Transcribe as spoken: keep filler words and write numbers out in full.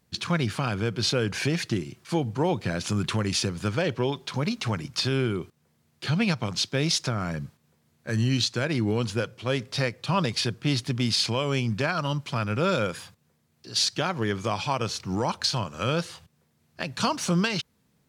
twenty-five, episode fifty, for broadcast on the twenty-seventh of April, twenty twenty-two. Coming up on Space Time, a new study warns that plate tectonics appears to be slowing down on planet Earth, discovery of the hottest rocks on Earth, and confirmation